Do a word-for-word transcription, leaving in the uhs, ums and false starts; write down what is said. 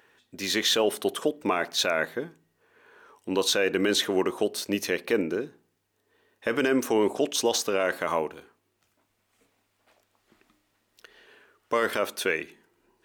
die zichzelf tot God maakt zagen, omdat zij de mensgeworden God niet herkenden, hebben hem voor een godslasteraar gehouden. Paragraaf twee.